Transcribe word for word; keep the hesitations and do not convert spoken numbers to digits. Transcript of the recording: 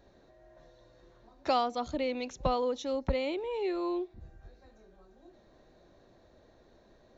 kazakh ремикс получил премию